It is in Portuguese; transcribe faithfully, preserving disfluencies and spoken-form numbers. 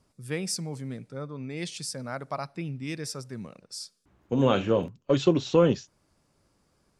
vem se movimentando neste cenário para atender essas demandas? Vamos lá, João. As soluções